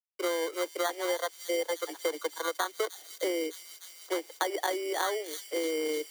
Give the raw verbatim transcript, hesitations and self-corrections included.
nuestro, nuestro año de récord histórico. Por lo tanto, eh, pues hay, hay aún... Eh,